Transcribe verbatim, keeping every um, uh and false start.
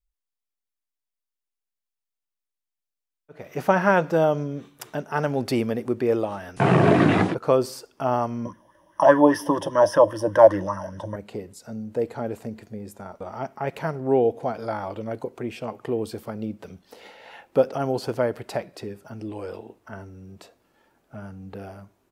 Okay, if I had um, an animal demon, it would be a lion, because um, I always thought of myself as a daddy lion to my kids, and they kind of think of me as that. I, I can roar quite loud, and I've got pretty sharp claws if I need them, but I'm also very protective and loyal and and. Uh,